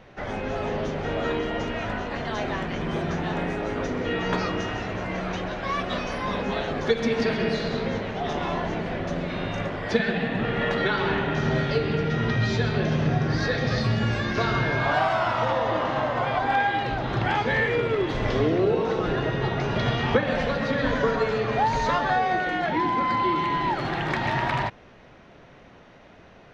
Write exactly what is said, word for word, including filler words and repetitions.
fifteen seconds. ten, nine, eight, seven, six, five, four, three, one. Fans, let's hear it for the